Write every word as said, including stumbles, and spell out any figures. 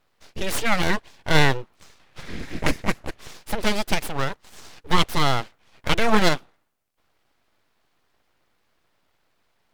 He's here now. Um, sometimes it takes a while, but uh, I do want to